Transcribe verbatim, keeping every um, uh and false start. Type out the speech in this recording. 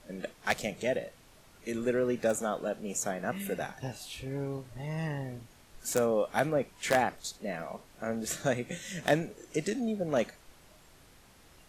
and I can't get it. It literally does not let me sign up for that. That's true, man. So I'm like trapped now. I'm just like, and it didn't even like